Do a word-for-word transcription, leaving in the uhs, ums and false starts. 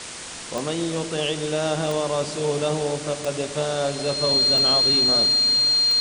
ومن يطع الله ورسوله فقد فاز فوزا عظيما.